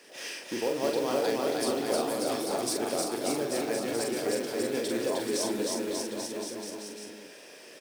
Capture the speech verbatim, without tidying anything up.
Wir wollen heute mal ein einziger Aufgabe, jeder, der natürlich auch wissen müssen.